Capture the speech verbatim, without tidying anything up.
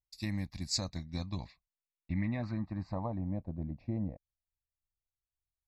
с теми тридцатых годов, и меня заинтересовали методы лечения,